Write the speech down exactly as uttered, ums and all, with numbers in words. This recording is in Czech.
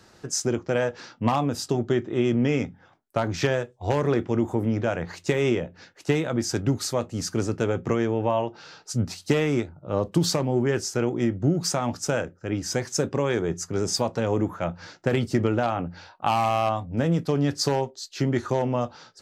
do které máme vstoupit i my. Takže horli po duchovních darech, chtějí je, chtějí, aby se Duch Svatý skrze tebe projevoval, chtějí tu samou věc, kterou i Bůh sám chce, který se chce projevit skrze Svatého Ducha, který ti byl dán. A není to něco, s čím bychom